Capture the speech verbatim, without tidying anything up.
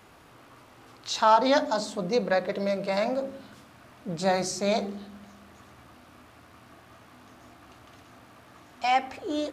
क्षारीय अशुद्धि ब्रैकेट में गैंग जैसे एफ ई